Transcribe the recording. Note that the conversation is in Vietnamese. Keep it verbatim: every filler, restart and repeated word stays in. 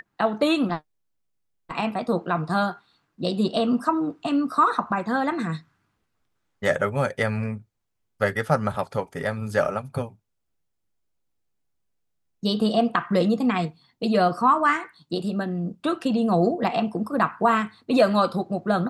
đầu tiên là em phải thuộc lòng thơ. Vậy thì em không em khó học bài thơ lắm hả? Dạ đúng rồi, em về cái phần mà học thuộc thì em dở lắm cô. Vậy thì em tập luyện như thế này. Bây giờ khó quá, vậy thì mình trước khi đi ngủ là em cũng cứ đọc qua. Bây giờ ngồi thuộc một lần nó